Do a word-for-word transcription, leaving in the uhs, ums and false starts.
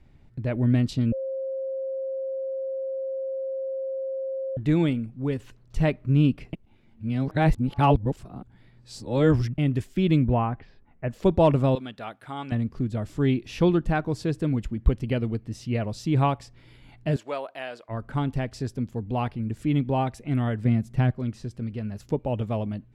that were mentioned doing with technique, you know, and defeating blocks at football development dot com. That includes our free shoulder tackle system, which we put together with the Seattle Seahawks, as well as our contact system for blocking defeating blocks and our advanced tackling system. Again, that's football development